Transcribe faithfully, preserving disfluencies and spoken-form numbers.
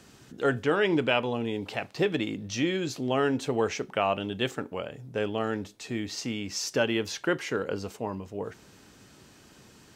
or during the Babylonian captivity, Jews learned to worship God in a different way. They learned to see study of Scripture as a form of worship.